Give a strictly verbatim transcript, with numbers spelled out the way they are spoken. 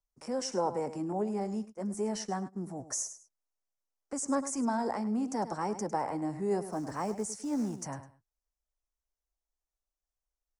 Kirschlorbeergenolie liegt im sehr schlanken Wuchs. Bis maximal ein Meter Breite bei einer Höhe von drei bis vier Meter.